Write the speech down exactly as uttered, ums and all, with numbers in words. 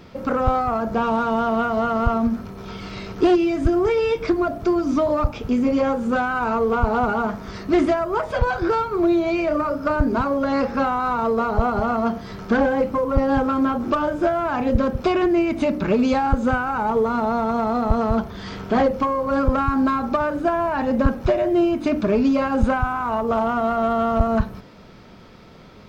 Продам. Із лик мотузок і зв'язала, взяла свого милого, налегала, та й повела на базар, до терниці прив'язала. Та й повела на базар, до терниці прив'язала.